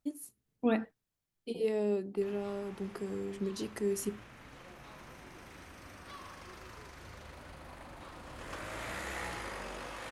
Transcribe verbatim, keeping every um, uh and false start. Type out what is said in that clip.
Ouais. Et euh, déjà, donc euh, je me dis que c'est